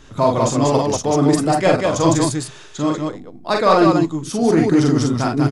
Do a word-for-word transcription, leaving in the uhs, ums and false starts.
Kaukalassa nolla plus kolme, mistä tämä kertoo? Se on siis se on aika lailla niin suuri kysymys